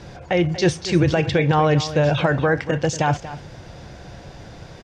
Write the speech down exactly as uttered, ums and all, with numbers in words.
I just too would like to acknowledge the hard work that the staff